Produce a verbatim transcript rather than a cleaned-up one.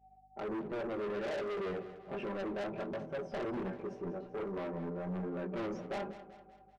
all'interno delle regole faccio una vita anche abbastanza lunga che si trasforma nel, nel gangsta